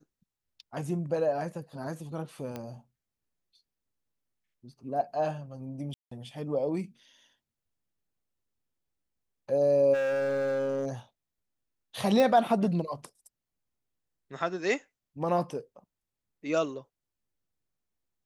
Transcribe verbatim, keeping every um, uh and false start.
عايزين بلا عايزك عايز افكرك في. لا، ما دي مش مش حلوه قوي. آه... خلينا بقى نحدد مناطق. نحدد ايه؟ مناطق. يلا.